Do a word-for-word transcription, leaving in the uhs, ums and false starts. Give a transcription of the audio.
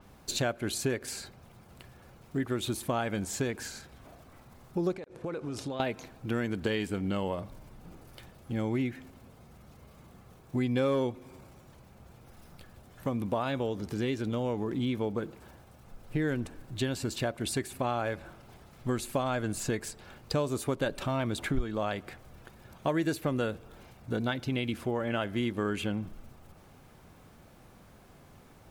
Chapter six, read verses five and six. We'll look at what it was like during the days of Noah. You know, we we know from the Bible that the days of Noah were evil, but here in Genesis chapter six, five, verse five and six tells us what that time is truly like. I'll read this from the, the nineteen eighty-four N I V version.